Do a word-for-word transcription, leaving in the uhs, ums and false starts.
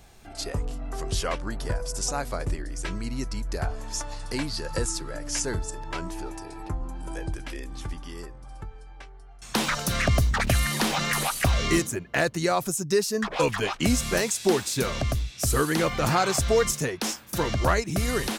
Check. From sharp recaps to sci-fi theories and media deep dives, Asia Esterac serves it unfiltered. Let the binge begin. It's an At the Office edition of the East Bank Sports Show, serving up the hottest sports takes from right here in